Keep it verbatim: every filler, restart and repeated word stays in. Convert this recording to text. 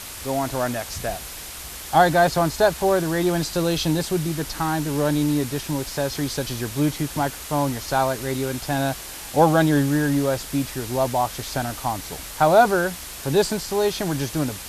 go on to our next step. All right, guys, so on step four of the radio installation, this would be the time to run any additional accessories such as your Bluetooth microphone, your satellite radio antenna, or run your rear U S B to your glove box or center console. However, for this installation, we're just doing a